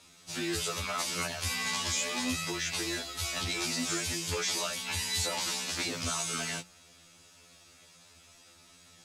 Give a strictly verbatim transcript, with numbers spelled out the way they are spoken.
Beers of the mountain man, smooth bush beer, and easy drinking bush light. So, be a mountain man.